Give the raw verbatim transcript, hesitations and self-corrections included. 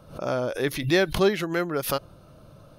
Uh, if you did, please remember to thank